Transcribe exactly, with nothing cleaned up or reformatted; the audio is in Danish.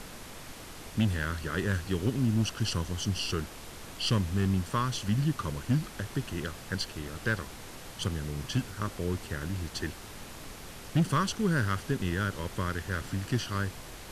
Min herre, jeg er Jeronimus Christoffersens søn, som med min fars vilje kommer hid at begære hans kære datter, som jeg nogen tid har båret kærlighed til. Min far skulle have haft den ære at opvarte herr Filkeschrey,